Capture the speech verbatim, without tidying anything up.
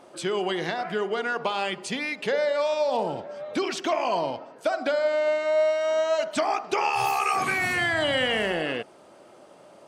Two, we have your winner by T K O, Duško Thunder Todorović.